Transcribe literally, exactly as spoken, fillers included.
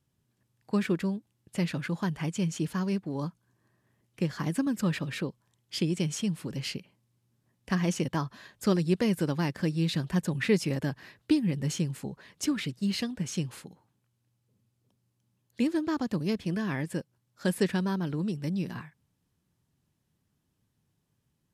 郭树忠在手术换台间隙发微博，给孩子们做手术是一件幸福的事。他还写道，做了一辈子的外科医生，他总是觉得病人的幸福就是医生的幸福。临汾爸爸董月平的儿子和四川妈妈卢敏的女儿